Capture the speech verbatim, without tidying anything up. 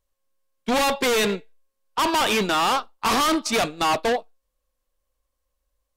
ตัวเป็นอามาอินาอาหารเจียมนาโต